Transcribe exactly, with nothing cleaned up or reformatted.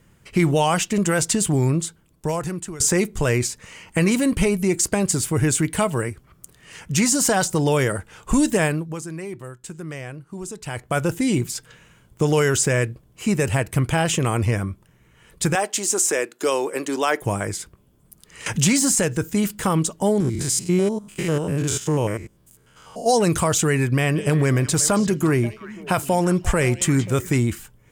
He washed and dressed his wounds, brought him to a safe place, and even paid the expenses for his recovery. Jesus asked the lawyer, "Who then was a neighbor to the man who was attacked by the thieves?" The lawyer said, "He that had compassion on him." To that Jesus said, "Go and do likewise." Jesus said the thief comes only to steal, kill, and destroy. All incarcerated men and women, to some degree, have fallen prey to the thief.